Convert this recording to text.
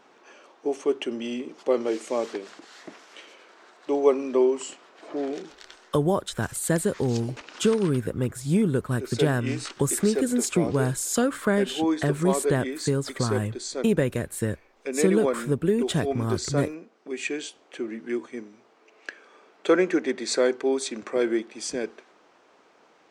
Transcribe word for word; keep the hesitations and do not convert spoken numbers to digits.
offered to me by my father. No one knows who. A watch that says it all, jewellery that makes you look like the gem, or sneakers and streetwear so fresh every step feels fly. eBay gets it, so look for the blue check mark. The Son wishes to reveal him. Turning to the disciples in private, he said,